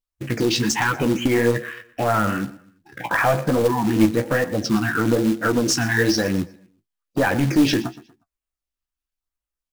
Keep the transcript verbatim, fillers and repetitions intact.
gentrification has happened here, um, how it's been a little maybe different than some other urban urban centers, and yeah, I'd be curious.